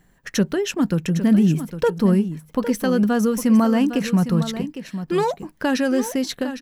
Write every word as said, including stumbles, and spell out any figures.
що той шматочок над'їсть, то той, поки стало два зовсім маленьких шматочки. «Ну, – каже лисичка,